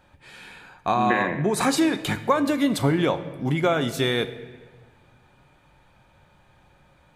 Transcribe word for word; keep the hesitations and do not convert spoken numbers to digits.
아, 네. 뭐 사실 객관적인 전력, 우리가 이제